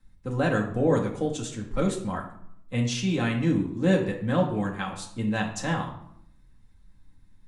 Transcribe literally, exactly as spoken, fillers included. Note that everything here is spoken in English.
The letter bore the Colchester postmark, and she, I knew, lived at Melbourne House in that town.